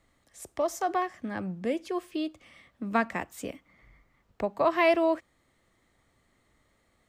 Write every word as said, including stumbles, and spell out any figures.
sposobach na byciu fit w wakacje. Pokochaj ruch.